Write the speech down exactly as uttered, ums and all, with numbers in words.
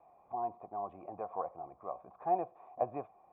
science, technology, and therefore economic growth. It's kind of as if